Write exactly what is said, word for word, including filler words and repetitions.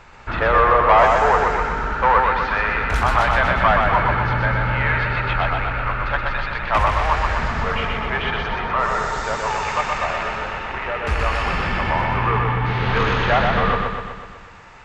Terror of I forty. Authorities say unidentified woman spent years hitchhiking from Texas to California, where she viciously murdered several truck drivers and three other young women along the road. Billy Jasper